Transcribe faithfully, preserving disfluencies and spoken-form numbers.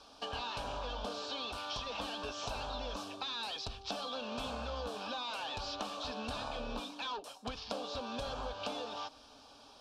With those Americans.